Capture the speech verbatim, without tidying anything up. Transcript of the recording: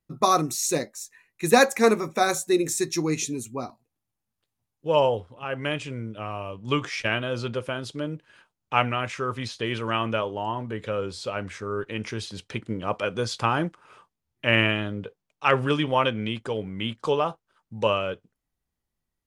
the bottom six? Because that's kind of a fascinating situation as well. Well, I mentioned uh, Luke Shen as a defenseman. I'm not sure if he stays around that long because I'm sure interest is picking up at this time. And I really wanted Nico Mikkola, but